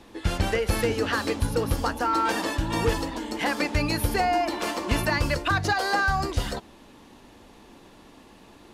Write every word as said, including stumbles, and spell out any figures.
They say you have it so spot on with everything you say. You sang the Pacha Lounge.